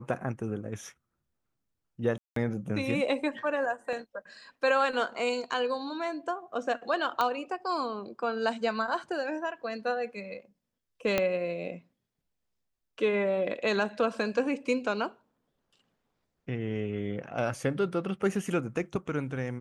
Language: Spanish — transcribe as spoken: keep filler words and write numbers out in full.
antes de la S. Ya el tamaño de tensión. Sí, es que es por el acento. Pero bueno, en algún momento, o sea, bueno, ahorita con, con las llamadas te debes dar cuenta de que, que, que el, tu acento es distinto, ¿no? Eh, acento entre otros países sí lo detecto, pero entre